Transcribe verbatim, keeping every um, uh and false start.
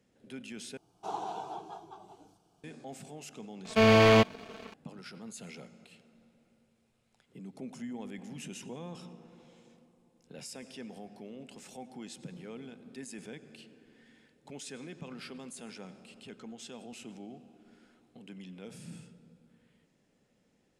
de diocèse en France comme en Espagne, par le chemin de Saint-Jacques. Et nous concluons avec vous ce soir la cinquième rencontre franco-espagnole des évêques concernés par le chemin de Saint-Jacques, qui a commencé à Roncevaux en deux mille neuf